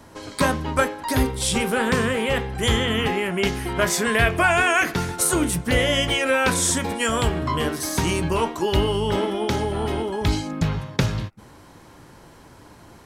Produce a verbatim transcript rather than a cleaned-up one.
Как покачивая перьями на шляпах, судьбе не расшепнем мерси боку.